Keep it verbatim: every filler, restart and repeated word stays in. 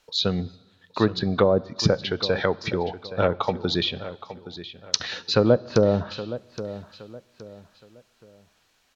some grids and guides, et cetera, to help your uh, composition. So let's. Uh, so let's. Uh, so let's. Uh, so let's. Uh,